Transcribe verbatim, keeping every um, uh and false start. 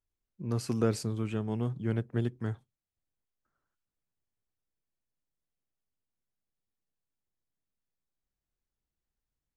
Nasıl dersiniz hocam onu? Yönetmelik mi?